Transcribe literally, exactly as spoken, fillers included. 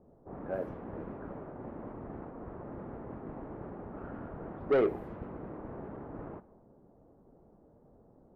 Good. Stable.